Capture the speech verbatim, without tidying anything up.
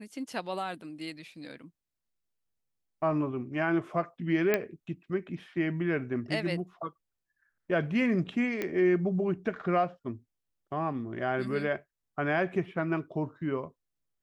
için çabalardım diye düşünüyorum. Anladım. Yani farklı bir yere gitmek isteyebilirdim. Peki Evet. bu fark ya diyelim ki e, bu boyutta kralsın. Tamam mı? Hı Yani hı. böyle hani herkes senden korkuyor.